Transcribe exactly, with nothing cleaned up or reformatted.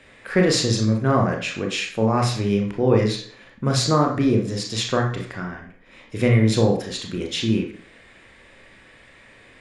Criticism of knowledge, which philosophy employs, must not be of this destructive kind, if any result is to be achieved.